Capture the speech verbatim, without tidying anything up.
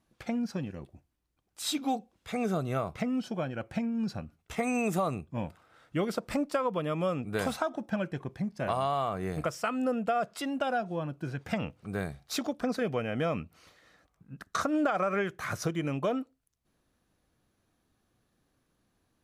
팽선이라고. 치국 팽선이요? 팽수가 아니라 팽선. 팽선. 어. 여기서 팽자가 뭐냐면 네. 토사구팽할 때 그 팽자예요. 아, 예. 그러니까 삶는다, 찐다라고 하는 뜻의 팽. 네. 치국 팽선이 뭐냐면 큰 나라를 다스리는 건